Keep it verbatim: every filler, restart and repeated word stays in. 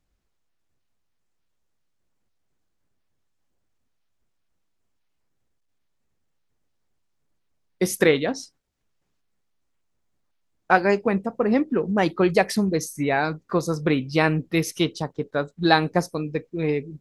Estrellas. Haga de cuenta, por ejemplo, Michael Jackson vestía cosas brillantes, que chaquetas blancas con de- eh,